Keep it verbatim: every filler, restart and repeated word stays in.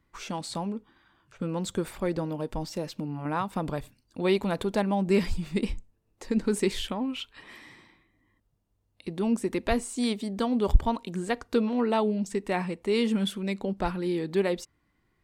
coucher ensemble. Je me demande ce que Freud en aurait pensé à ce moment-là. Enfin bref, vous voyez qu'on a totalement dérivé de nos échanges. Et donc c'était pas si évident de reprendre exactement là où on s'était arrêté. Je me souvenais qu'on parlait de la